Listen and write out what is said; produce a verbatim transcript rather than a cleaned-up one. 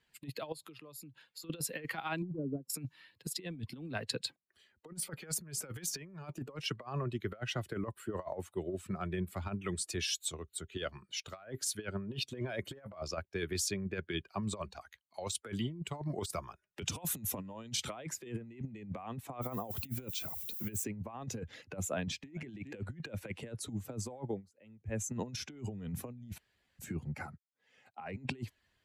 nicht ausgeschlossen, so das L K A Niedersachsen, das die Ermittlung leitet. Bundesverkehrsminister Wissing hat die Deutsche Bahn und die Gewerkschaft der Lokführer aufgerufen, an den Verhandlungstisch zurückzukehren. Streiks wären nicht länger erklärbar, sagte Wissing der Bild am Sonntag. Aus Berlin Torben Ostermann. Betroffen von neuen Streiks wäre neben den Bahnfahrern auch die Wirtschaft. Wissing warnte, dass ein stillgelegter Güterverkehr zu Versorgungsengpässen und Störungen von Lieferungen führen kann. Eigentlich